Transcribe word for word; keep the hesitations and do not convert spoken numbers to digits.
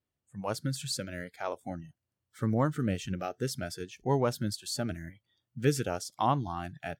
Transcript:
from Westminster Seminary, California. For more information about this message or Westminster Seminary, visit us online at